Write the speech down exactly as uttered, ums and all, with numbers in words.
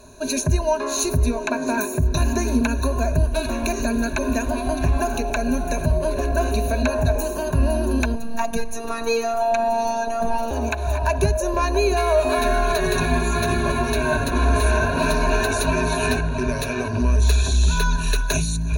Just still want shift your pata. Mata in a cover, get anaconda, no get another, no give another. I get money on, I get money on.